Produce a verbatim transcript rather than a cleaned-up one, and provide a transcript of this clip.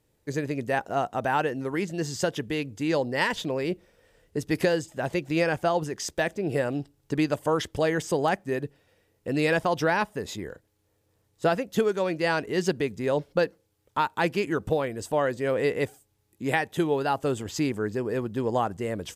there's anything uh, about it. And the reason this is such a big deal nationally is because I think the N F L was expecting him to be the first player selected in the N F L draft this year. So I think Tua going down is a big deal, but I, I get your point as far as, you know, if you had Tua without those receivers, it, it would do a lot of damage